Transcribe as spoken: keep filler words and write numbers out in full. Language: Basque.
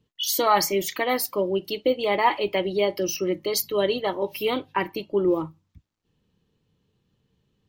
Zoaz euskarazko Wikipediara eta bilatu zure testuari dagokion artikulua.